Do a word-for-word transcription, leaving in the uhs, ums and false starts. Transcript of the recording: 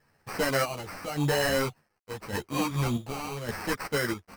Center on a Sunday. It's an evening game at six thirty.